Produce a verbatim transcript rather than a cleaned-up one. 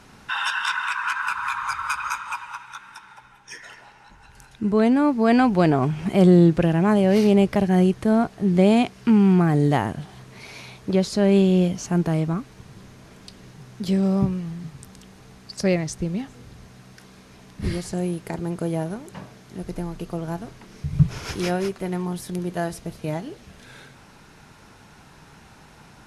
Bueno, bueno, bueno. El programa de hoy viene cargadito de maldad. Yo soy Santa Eva. Yo soy Anestimia. Y yo soy Carmen Collado, lo que tengo aquí colgado. Y hoy tenemos un invitado especial.